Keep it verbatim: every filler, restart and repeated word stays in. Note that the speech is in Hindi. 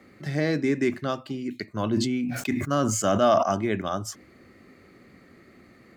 है ये देखना कि टेक्नोलॉजी कितना ज़्यादा आगे एडवांस